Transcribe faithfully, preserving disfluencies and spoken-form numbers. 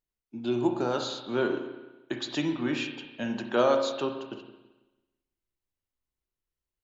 The hookahs were extinguished and the guards stood